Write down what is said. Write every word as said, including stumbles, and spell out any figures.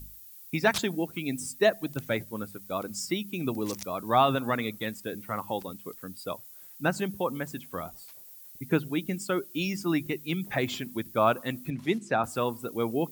He's actually walking in step with the faithfulness of God and seeking the will of God rather than running against it and trying to hold on to it for himself. And that's an important message for us because we can so easily get impatient with God and convince ourselves that we're walking